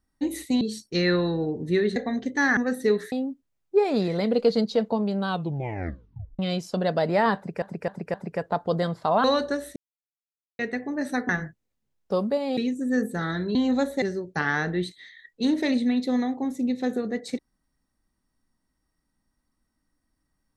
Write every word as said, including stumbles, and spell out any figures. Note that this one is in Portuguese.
Sim, eu vi hoje como que tá com você, o filho. Sim. E aí, lembra que a gente tinha combinado uma aí sobre a bariátrica? Trica, trica, trica, tá podendo falar? Tô, tô sim, queria até conversar com ela. Tô bem. Fiz os exames e você, resultados. Infelizmente, eu não consegui fazer o da tireoide.